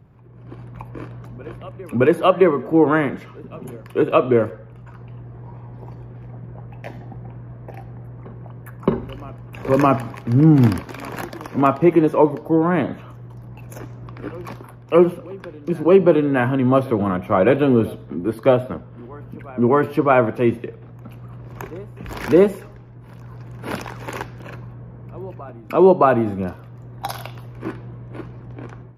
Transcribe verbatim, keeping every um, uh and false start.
But it's up there with, but it's up there with Cool Ranch. It's up there. It's up there. But my, mmm, my picking is over Cool Ranch. It's, it's way better than that honey mustard one I tried. That thing was disgusting. The worst chip I ever tasted. This? I will buy these again.